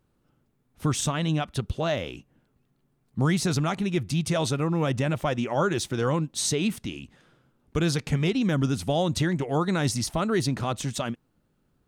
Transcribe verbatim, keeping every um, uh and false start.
for signing up to play. Marie says, I'm not going to give details. I don't want to identify the artists for their own safety. But as a committee member that's volunteering to organize these fundraising concerts, I'm